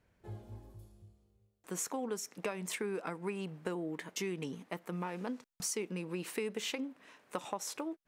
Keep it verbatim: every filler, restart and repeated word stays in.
The school is going through a rebuild journey at the moment, certainly refurbishing the hostel.